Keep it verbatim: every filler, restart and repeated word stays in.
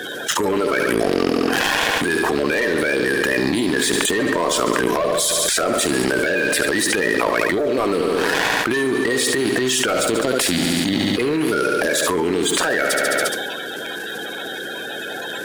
Skåneregionen. Ved kommunalvalget den niende september, som blev holdt samtidig med valget til Rigsdagen og regionerne, blev S D det største parti i elleve af Skånes treogtredive